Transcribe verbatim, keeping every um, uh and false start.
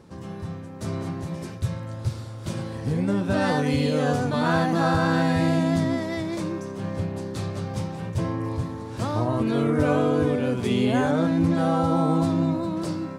In the valley of my mind, on the road of the unknown,